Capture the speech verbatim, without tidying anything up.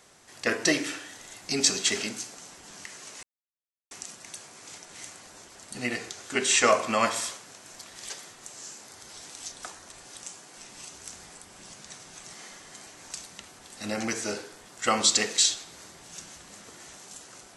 Go deep into the chicken. You need a good sharp knife. And then with the drumsticks,